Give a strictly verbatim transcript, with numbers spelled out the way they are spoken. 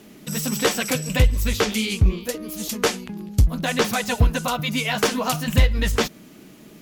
Bis zum Schluss, da könnten Welten zwischenliegen. Welten zwischenliegen. Und deine zweite Runde war wie die erste, du hast denselben Mist.